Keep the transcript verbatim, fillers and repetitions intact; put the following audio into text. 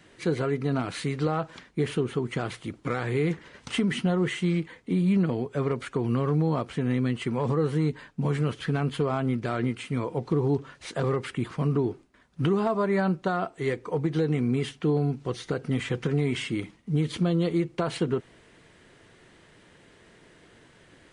se zalidněná sídla, jež jsou součástí Prahy, čímž naruší i jinou evropskou normu a přinejmenším ohrozí možnost financování dálničního okruhu z evropských fondů. Druhá varianta je k obydleným místům podstatně šetrnější. Nicméně i ta se do